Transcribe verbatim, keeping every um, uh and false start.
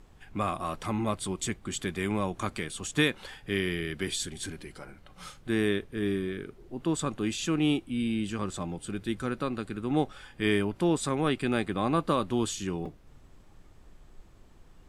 まあ、端末をチェックして電話をかけ、そして、えー、別室に連れて行かれると。で、えー、お父さんと一緒にジュハルさんも連れて行かれたんだけれども、えー、お父さんは行けないけどあなたはどうしよう